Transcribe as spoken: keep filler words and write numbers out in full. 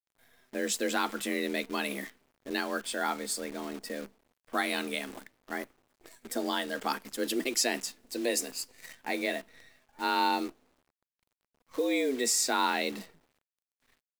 there's there's opportunity to make money here. The networks are obviously going to prey on gambling, right? To line their pockets, which makes sense. It's a business. I get it. Um, who you decide